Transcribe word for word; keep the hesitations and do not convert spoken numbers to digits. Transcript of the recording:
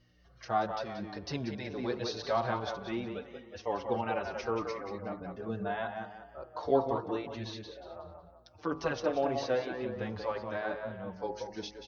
tried to continue to be the witnesses God has us to be, but as far as going out as a church, you know, we've not been doing that. Uh, corporately, just uh, for testimony's sake and things like that, you know, folks are just